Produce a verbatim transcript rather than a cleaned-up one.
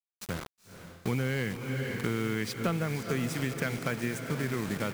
오늘 그 십 단 장부터 이십일 장까지 스토리를 우리가